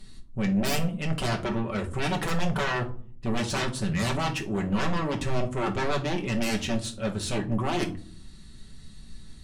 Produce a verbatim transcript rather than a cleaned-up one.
When men in capital are free to come and go, there results an average or normal return for ability in agents of a certain grade.